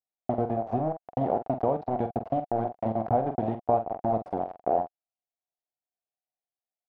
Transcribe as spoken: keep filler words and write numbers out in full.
Über den Sinn wie auch die Deutung der Vertiefungen liegen keine belegbaren Informationen vor.